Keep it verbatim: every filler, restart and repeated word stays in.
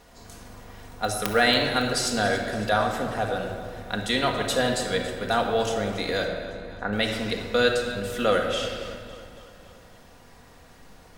As the rain and the snow come down from heaven, and do not return to it without watering the earth, and making it bud and flourish,